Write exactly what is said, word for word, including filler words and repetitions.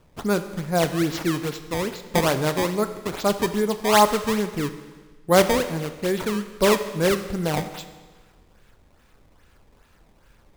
Smith had received this choice, but I never looked for such a beautiful opportunity. Weather and occasion both made to match.